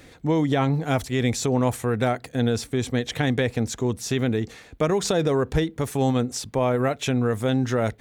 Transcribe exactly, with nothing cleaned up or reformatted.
Will Young, after getting sawn off for a duck in his first match, came back and scored seventy, but also the repeat performance by Rachin Ravindra.